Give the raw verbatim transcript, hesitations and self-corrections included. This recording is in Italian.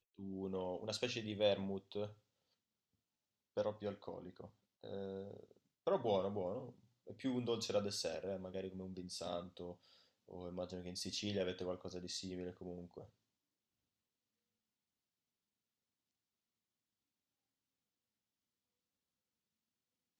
uno- una specie di vermouth, però più alcolico. Eh, però buono, buono. È più un dolce da dessert, eh, magari come un vinsanto, o immagino che in Sicilia avete qualcosa di simile comunque.